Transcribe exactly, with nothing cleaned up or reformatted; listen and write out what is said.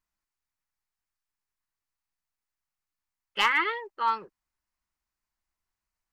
Cá con